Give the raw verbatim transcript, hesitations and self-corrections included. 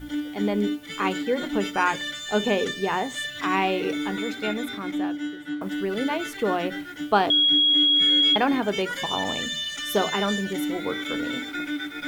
And then I hear the pushback. Okay, yes, I understand this concept. This sounds really nice, Joy, but I don't have a big following, so I don't think this will work for me.